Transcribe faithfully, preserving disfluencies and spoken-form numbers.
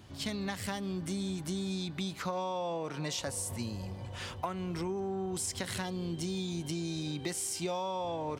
که نخندیدی بیکار نشستیم، آن روز که خندیدی بسیار